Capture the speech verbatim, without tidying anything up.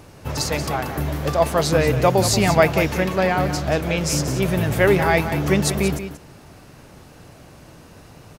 At the same time, it offers a double C M Y K print layout. It means even in very high print speed,